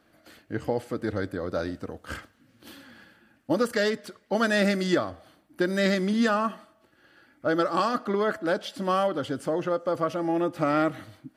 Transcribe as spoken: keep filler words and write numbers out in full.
Ich hoffe, ihr habt ja auch diesen Eindruck. Und es geht um Nehemia. Der Nehemia haben wir angeschaut, letztes Mal, das ist jetzt auch schon etwa fast einen Monat her,